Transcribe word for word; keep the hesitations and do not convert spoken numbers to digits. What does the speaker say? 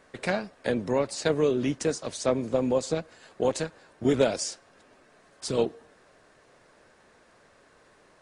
and brought several liters of some of the water, water with us. So